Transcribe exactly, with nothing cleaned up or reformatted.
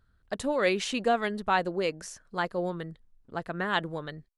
A Tory, she governed by the Whigs, like a woman, like a mad woman.